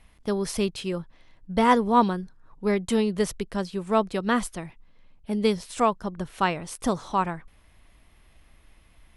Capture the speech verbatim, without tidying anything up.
They will say to you, "Bad woman, we are doing this because you robbed your master," and then stroke up the fire still hotter.